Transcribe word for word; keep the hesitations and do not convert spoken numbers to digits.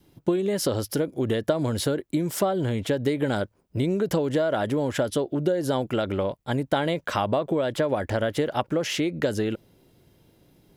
पयलें सहस्त्रक उदेता म्हणसर इंफाल न्हंयच्या देगणांत निंगथौजा राजवंशाचो उदय जावंक लागलो आनी ताणें खाबा कुळाच्या वाठाराचेर आपलो शेक गाजयलो.